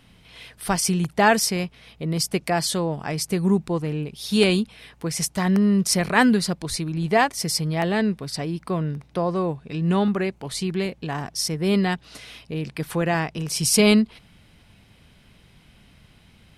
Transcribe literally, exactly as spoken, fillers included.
facilitarse, en este caso a este grupo del G I E I, pues están cerrando esa posibilidad. Se señalan pues ahí con todo el nombre posible, la Sedena, el que fuera el CISEN.